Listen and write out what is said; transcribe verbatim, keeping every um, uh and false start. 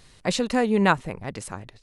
I shall tell you nothing, I decided.